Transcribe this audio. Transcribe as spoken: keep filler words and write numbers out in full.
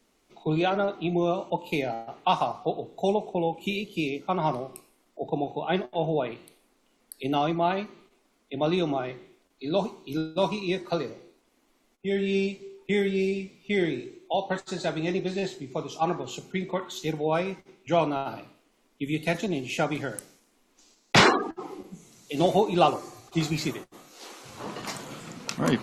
Kuliana imua o kea aha o o kolo kolo ki ki hana hano o ka moko aina o Hawaii. E naoi mai, e malio mai, i lohi, i lohi ia kaleo. Hear ye, hear ye, hear ye. All persons having any business before this Honorable Supreme Court of the State of Hawaii, draw nigh. Give your attention and you shall be heard. E noho i lalo. Please be seated. All right.